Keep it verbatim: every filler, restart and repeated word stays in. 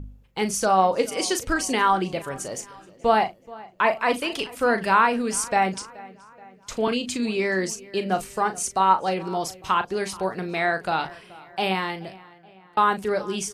And so it's it's just personality differences. But I, I think it, for a guy who has spent twenty-two years in the front spotlight of the most popular sport in America and gone through at least